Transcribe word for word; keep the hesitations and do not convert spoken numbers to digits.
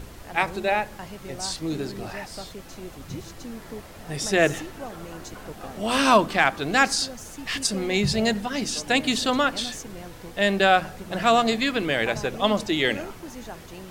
After that, it's smooth as glass. They said, "Wow, Captain, that's that's amazing advice. Thank you so much." And uh, and how long have you been married? I said, "Almost a year now."